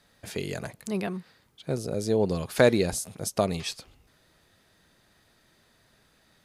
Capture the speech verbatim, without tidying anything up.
féljenek. Igen. És ez, ez jó dolog. Feri, ezt, ezt tanítsd.